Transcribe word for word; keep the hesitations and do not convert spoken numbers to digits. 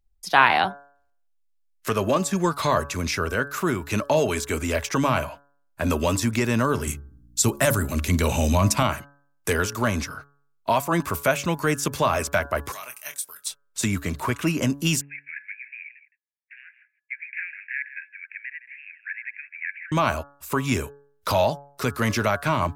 style. For the ones who work hard to ensure their crew can always go the extra mile, and the ones who get in early so everyone can go home on time, there's Grainger, offering professional-grade supplies backed by product experts so you can quickly and easily mile for you. Call, click Grainger dot com,